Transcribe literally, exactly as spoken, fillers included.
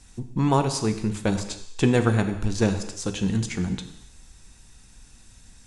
modestly confessed to never having possessed such an instrument.